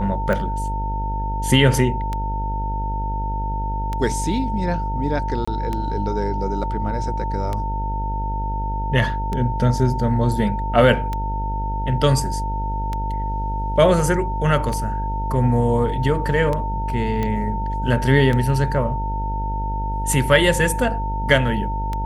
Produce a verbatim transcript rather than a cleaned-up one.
como perlas. Sí o sí. Pues sí, mira, mira que el, el- el- lo de, lo de la primaria se te ha quedado. Ya, entonces vamos bien. A ver, entonces, vamos a hacer una cosa. Como yo creo que la trivia ya mismo se acaba, si fallas esta, gano yo.